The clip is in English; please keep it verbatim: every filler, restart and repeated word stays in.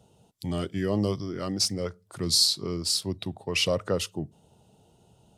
Na, i onda ja mislim da kroz uh, svu tu košarkašku